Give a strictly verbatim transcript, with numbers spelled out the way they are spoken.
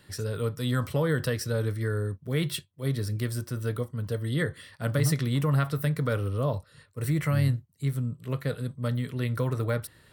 So that your employer takes it out of your wage wages and gives it to the government every year, and basically mm-hmm. you don't have to think about it at all. But if you try and even look at it manually and go to the website